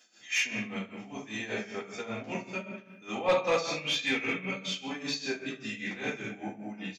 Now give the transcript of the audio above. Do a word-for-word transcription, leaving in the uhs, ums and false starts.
yekcem ubudiyat tamurt d waṭas n usirem swayes i d-yegla deg wul-is.